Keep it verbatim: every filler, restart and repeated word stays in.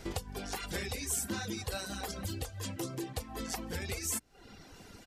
Feliz Navidad. Feliz